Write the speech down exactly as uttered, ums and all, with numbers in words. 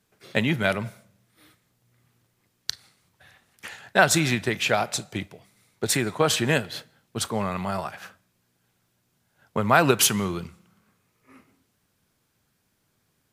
And you've met them. Now, it's easy to take shots at people. But see, the question is, what's going on in my life? When my lips are moving,